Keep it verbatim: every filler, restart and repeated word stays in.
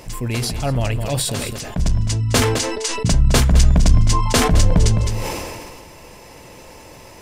for this harmonic oscillator.